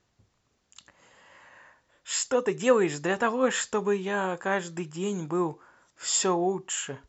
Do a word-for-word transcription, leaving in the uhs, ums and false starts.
что ты делаешь для того чтобы я каждый день был все лучше